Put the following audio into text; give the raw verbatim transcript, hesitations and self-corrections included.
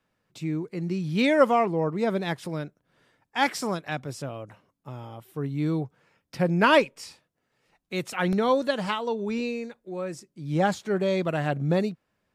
To you in the year of our Lord. We have an excellent, excellent episode uh, for you tonight. It's, I know that Halloween was yesterday, but I had many